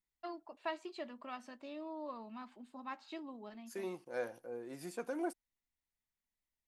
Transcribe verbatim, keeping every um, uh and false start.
O- faz sentido, o croissant tem o, uma- um formato de lua, né? Então, Sim, é, é, existe até uma